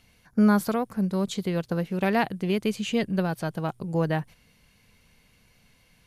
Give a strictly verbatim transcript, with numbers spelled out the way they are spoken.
на срок до четвёртого февраля две тысячи двадцатого года.